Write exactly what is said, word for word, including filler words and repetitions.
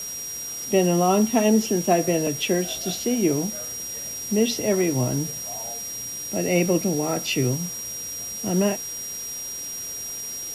It's been a long time since I've been at church to see you. Miss everyone, but able to watch you. I'm not